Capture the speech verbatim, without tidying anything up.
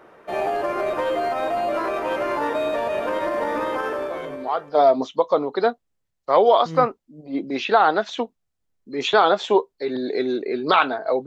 معدة مسبقا وكده. فهو مم. اصلا بي- بيشيل على نفسه بيشيل على نفسه ال- ال- المعنى، او